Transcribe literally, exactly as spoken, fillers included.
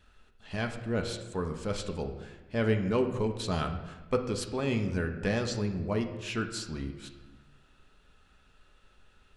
half-dressed for the festival, having no coats on, but displaying their dazzling white shirt sleeves.